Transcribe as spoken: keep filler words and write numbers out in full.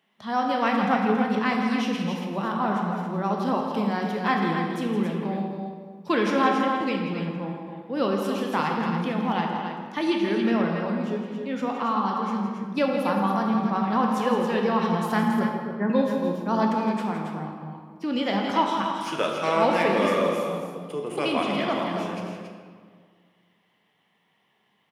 它要念完一长串，比如说你按一是什么符，按二是什么符，然后最后给你来一句按铃进入人工，或者说它直接不给你这个人工。我有一次是打一个什么电话来着，他一直没有人工，一直一直说啊，就是业务繁忙，当天很繁忙，然后急得我对着电话喊了三次人工服务，然后他终于传出来了。就你得要靠喊。是的，他那个做的算法。不给你直接的方式。